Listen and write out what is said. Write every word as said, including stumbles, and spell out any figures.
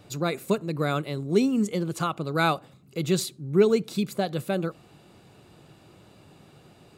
his right foot in the ground and leans into the top of the route, it just really keeps that defender